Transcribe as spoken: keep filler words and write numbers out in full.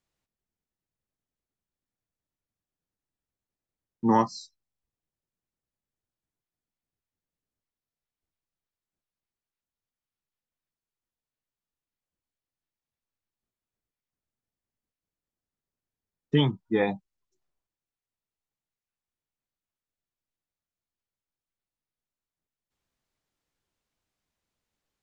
Nossa. Sim, é.